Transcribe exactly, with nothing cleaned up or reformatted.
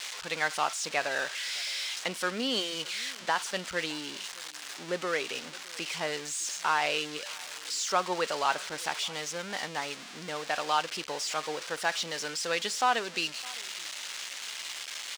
putting our thoughts together. And for me, that's been pretty liberating because I struggle with a lot of perfectionism, and I know that a lot of people struggle with perfectionism. So I just thought it would be